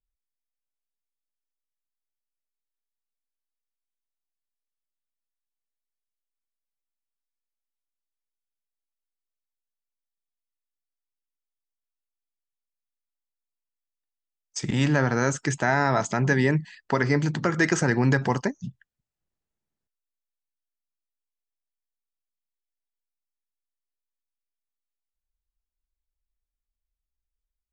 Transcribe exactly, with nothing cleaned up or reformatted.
Sí, la verdad es que está bastante bien. Por ejemplo, ¿tú practicas algún deporte?